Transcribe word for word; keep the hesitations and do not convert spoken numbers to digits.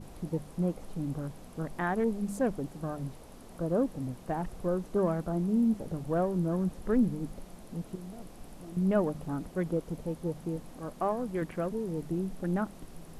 to the snake's chamber, where adders and serpents lounge, but open the fast-closed door by means of the well-known spring gate, which you must on no account forget to take with you, or all your trouble will be for naught.